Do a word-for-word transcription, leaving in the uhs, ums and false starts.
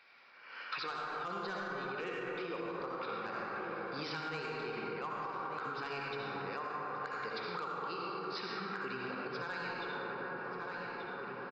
하지만 현장 분위기를 뛰어넘던 중간 이상의 일기이며 금상에 전되어 그때 참가하기 슬픈 그림이 없는 사랑이었죠.